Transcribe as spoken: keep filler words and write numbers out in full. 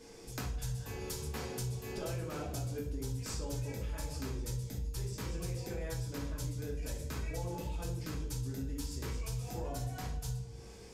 Dynamite, uplifting, soulful house music. This is a mix going out to them. Happy birthday. one hundred releases from